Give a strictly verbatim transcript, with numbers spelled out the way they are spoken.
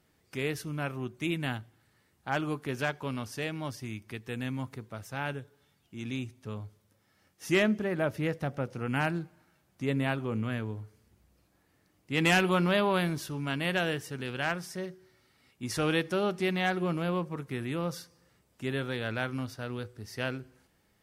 que es una rutina, algo que ya conocemos y que tenemos que pasar y listo. Siempre la fiesta patronal tiene algo nuevo. Tiene algo nuevo en su manera de celebrarse y sobre todo tiene algo nuevo porque Dios quiere regalarnos algo especial